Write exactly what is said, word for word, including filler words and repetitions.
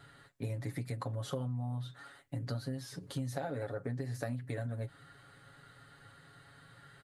identifiquen cómo somos. Entonces, quién sabe, de repente se están inspirando en